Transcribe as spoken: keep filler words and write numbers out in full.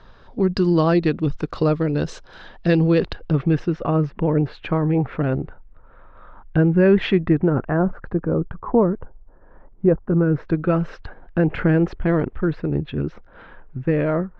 were delighted with the cleverness and wit of Missus Osborne's charming friend, and though she did not ask to go to court, yet the most august and transparent personages there